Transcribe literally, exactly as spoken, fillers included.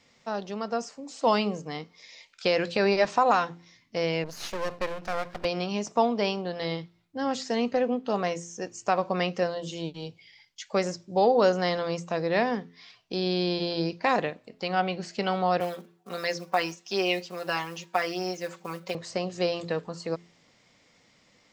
de uma das funções, né? Que era o que eu ia falar. É, você chegou a perguntar, eu acabei nem respondendo, né? Não, acho que você nem perguntou, mas você estava comentando de, de coisas boas, né, no Instagram. E, cara, eu tenho amigos que não moram no mesmo país que eu, que mudaram de país, eu fico muito tempo sem ver, então eu consigo